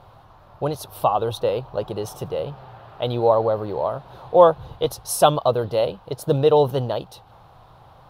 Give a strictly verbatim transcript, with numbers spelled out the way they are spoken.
when it's Father's Day, like it is today, and you are wherever you are, or it's some other day, it's the middle of the night,